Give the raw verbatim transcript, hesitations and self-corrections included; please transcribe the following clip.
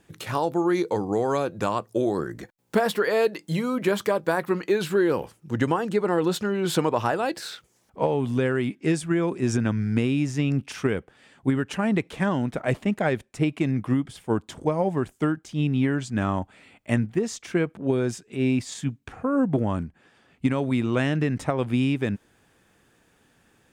calvary aurora dot org. Pastor Ed, you just got back from Israel. Would you mind giving our listeners some of the highlights? Oh, Larry, Israel is an amazing trip. We were trying to count. I think I've taken groups for twelve or thirteen years now, and this trip was a superb one. You know, we land in Tel Aviv, and